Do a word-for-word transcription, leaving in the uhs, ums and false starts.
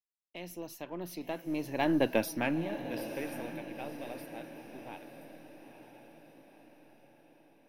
És la segona ciutat més gran de Tasmània després de la capital de l'estat, Hobart.